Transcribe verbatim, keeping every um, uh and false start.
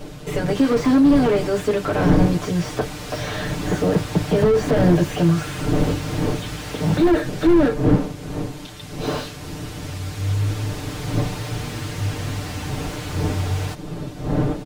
ですよね。結構しゃがみながら移動するから花道の下、そう移動したらぶつけます。うんうん